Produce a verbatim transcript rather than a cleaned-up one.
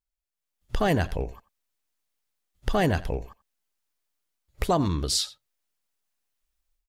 pineapple, pineapple. Plums,